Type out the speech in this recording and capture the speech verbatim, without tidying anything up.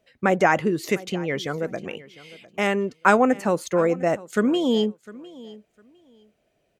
my dad, who's fifteen years younger than me. And I want to tell a story that for me,